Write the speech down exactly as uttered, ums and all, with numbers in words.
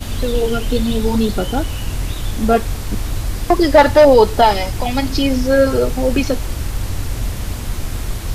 तो होगा कि नहीं वो नहीं पता, बट घर पे होता है, कॉमन चीज हो भी सकती